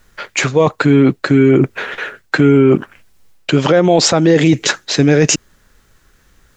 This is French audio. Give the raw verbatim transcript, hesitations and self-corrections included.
Tu vois que, que, que, que vraiment ça mérite, ça mérite